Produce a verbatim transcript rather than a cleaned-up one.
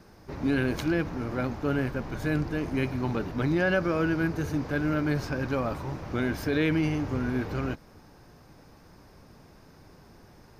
Mira, el F L E P, los ratones están presentes y hay que combatir. Mañana probablemente se instale una mesa de trabajo con el CEREMI, con el director